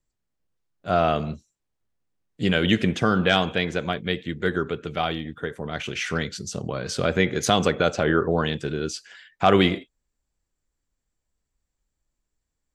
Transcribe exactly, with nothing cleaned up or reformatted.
um, you know, you can turn down things that might make you bigger, but the value you create for them actually shrinks in some way. So I think it sounds like that's how you're oriented, is how do we